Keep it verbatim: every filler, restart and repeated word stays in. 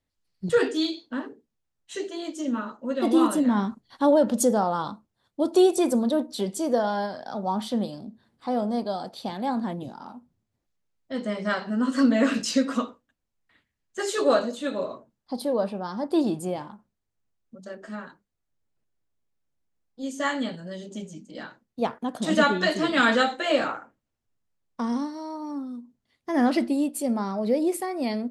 就是第一，嗯，是第一季吗？我有点是第一忘了呀。季吗？啊，我也不记得了。我第一季怎么就只记得呃王诗龄，还有那个田亮他女儿。哎，等一下，难道他没有去过？他去过，他去过。他去过是吧？他第几季啊？我在看一三年的，那是第几集啊？呀，那可能是就叫贝，他女第一季儿叫贝尔。啊。那难道是第一季吗？我觉得一三年